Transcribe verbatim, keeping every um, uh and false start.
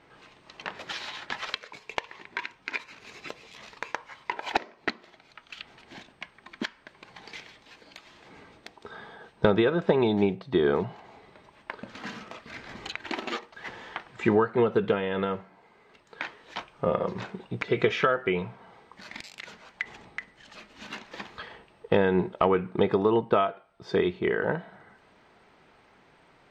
Now the other thing you need to do, if you're working with a Diana, um, you take a Sharpie and I would make a little dot, say here,